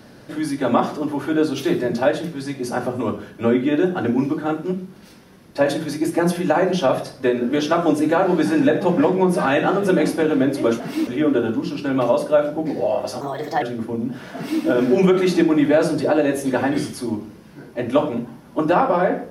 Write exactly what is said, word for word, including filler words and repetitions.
Physiker macht und wofür der so steht. Denn Teilchenphysik ist einfach nur Neugierde an dem Unbekannten. Teilchenphysik ist ganz viel Leidenschaft, denn wir schnappen uns, egal wo wir sind, Laptop, loggen uns ein, an unserem Experiment, zum Beispiel hier unter der Dusche schnell mal rausgreifen, gucken, oh, was haben wir heute für Teilchen gefunden, ähm, um wirklich dem Universum die allerletzten Geheimnisse zu entlocken. Und dabei